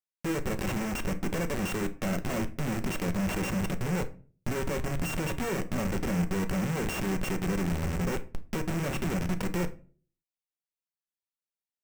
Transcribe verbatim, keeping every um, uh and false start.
というわけで始めまして、いただかにそういった、まあ、一点の歴史から話をしましたけども、業界分析として、まあ、僕らの業界にも収益してくれるようなものというふうな人がいること、